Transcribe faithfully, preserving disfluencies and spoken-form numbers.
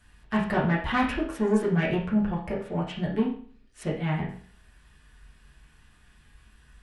"I've got my patchwork scissors in my apron pocket, fortunately," said Anne.